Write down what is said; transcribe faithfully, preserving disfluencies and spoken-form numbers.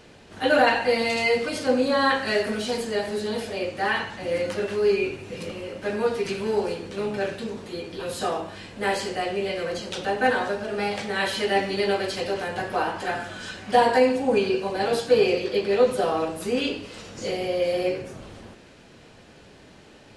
Allora, eh, questa mia eh, conoscenza della fusione fredda, eh, per voi, eh, per molti di voi, non per tutti, lo so, nasce dal millenovecentottantanove, per me nasce dal millenovecentottantaquattro, data in cui Omero Speri e Piero Zorzi eh,